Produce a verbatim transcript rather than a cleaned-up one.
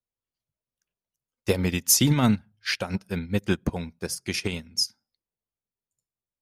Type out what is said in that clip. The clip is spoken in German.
Der Medizinmann stand im Mittelpunkt des Geschehens.